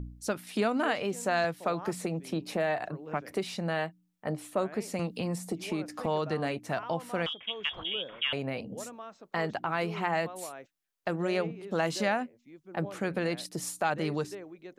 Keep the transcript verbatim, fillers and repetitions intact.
So Fiona is a focusing teacher and practitioner and Focusing Institute coordinator offering trainings. And I had a real pleasure and privilege to study with